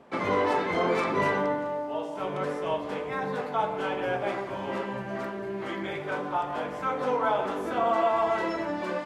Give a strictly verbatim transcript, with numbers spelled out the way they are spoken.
All summer salting as a hot night echo, we make a hot night circle round the sun.